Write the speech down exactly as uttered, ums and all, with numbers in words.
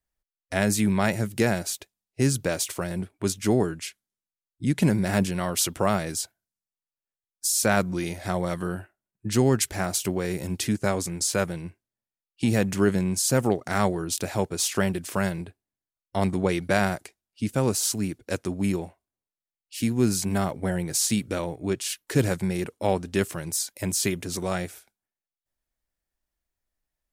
As you might have guessed, his best friend was George. You can imagine our surprise. Sadly, however, George passed away in two thousand seven. He had driven several hours to help a stranded friend. On the way back, he fell asleep at the wheel. He was not wearing a seatbelt, which could have made all the difference and saved his life.